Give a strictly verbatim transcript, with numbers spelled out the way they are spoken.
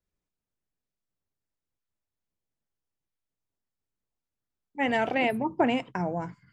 Bueno, re, vos ponés agua.